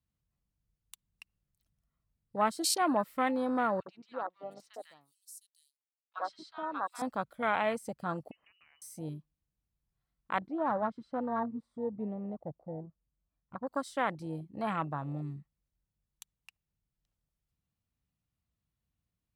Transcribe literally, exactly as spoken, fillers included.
Wɔahyehyɛ mmɔfra nneɛma a wɔde di agorɔ no sɛ dansesan. Wɔahyehyɛ ama kwan kakra a ayɛ sɛ kanko aseɛ. Adeɛ a wɔahyehyɛ no ahosuo binom ne kɔkɔɔ, akokɔsradeɛ ne ahabammono.